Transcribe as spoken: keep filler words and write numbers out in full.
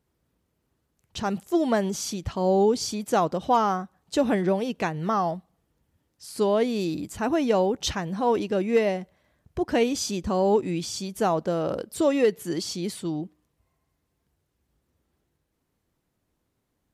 产妇们洗头洗澡的话，就很容易感冒，所以才会有产后一个月不可以洗头与洗澡的坐月子习俗。